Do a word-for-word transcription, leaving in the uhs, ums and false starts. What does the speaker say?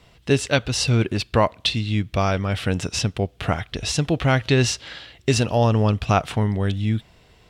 This episode is brought to you by my friends at Simple Practice. Simple Practice is an all-in-one platform where you